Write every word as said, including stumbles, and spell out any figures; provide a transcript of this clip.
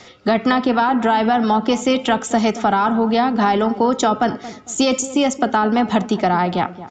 घटना के बाद ड्राइवर मौके से ट्रक सहित फरार हो गया। घायलों को चौपन सी एच सी अस्पताल में भर्ती कराया गया।